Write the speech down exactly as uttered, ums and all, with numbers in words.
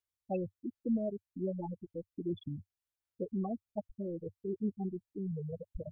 by a systematic geological tradition, it must uphold a certain understanding of the past.